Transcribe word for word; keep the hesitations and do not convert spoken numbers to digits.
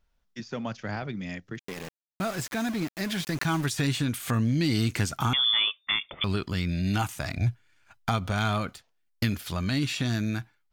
you so much for having me. I appreciate it. Well, it's going to be an interesting conversation for me because I know absolutely nothing about inflammation,